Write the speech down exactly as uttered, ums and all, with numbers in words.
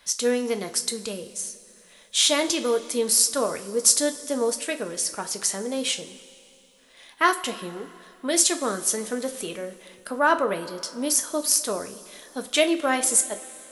during the next two days. Shantyboat Tim's story withstood the most rigorous cross-examination. After him, Mister Bronson from the theater corroborated Miss Hope's story of Jenny Brice's